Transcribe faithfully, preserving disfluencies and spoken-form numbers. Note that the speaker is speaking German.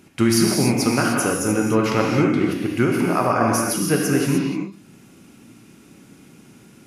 Durchsuchungen zur Nachtzeit sind in Deutschland möglich, bedürfen aber eines zusätzlichen